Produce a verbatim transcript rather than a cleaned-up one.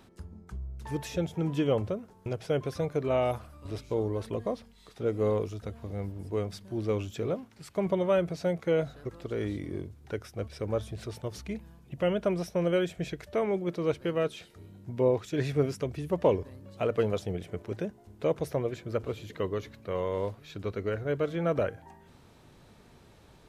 W dwa tysiące dziewiątym napisałem piosenkę dla zespołu Los Locos, którego, że tak powiem, byłem współzałożycielem. Skomponowałem piosenkę, do której tekst napisał Marcin Sosnowski. I pamiętam, zastanawialiśmy się, kto mógłby to zaśpiewać, bo chcieliśmy wystąpić w Opolu. Ale ponieważ nie mieliśmy płyty, to postanowiliśmy zaprosić kogoś, kto się do tego jak najbardziej nadaje.